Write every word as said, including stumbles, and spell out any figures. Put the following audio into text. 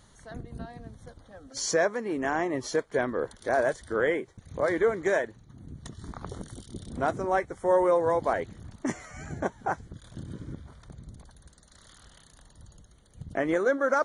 seventy-nine in September. seventy-nine in September. God, that's great. Well, you're doing good. Nothing like the four-wheel row bike. And you limbered up